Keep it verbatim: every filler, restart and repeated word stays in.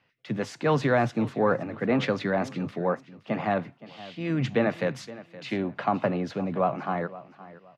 to the skills you're asking for and the credentials you're asking for can have huge benefits to companies when they go out and hire.